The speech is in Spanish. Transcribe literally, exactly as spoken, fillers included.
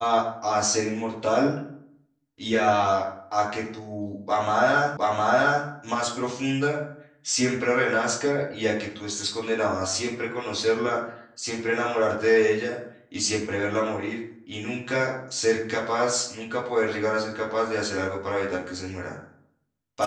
a, a ser inmortal y a, a que tu amada, amada más profunda siempre renazca y a que tú estés condenado a siempre conocerla, siempre enamorarte de ella y siempre verla morir y nunca ser capaz, nunca poder llegar a ser capaz de hacer algo para evitar que se muera.